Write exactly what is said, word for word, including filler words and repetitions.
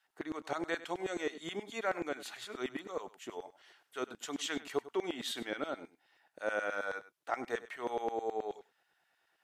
그리고 당 대통령의 임기라는 건 사실 의미가 없죠. 저도 정치적 격동이 있으면은 에, 당 대표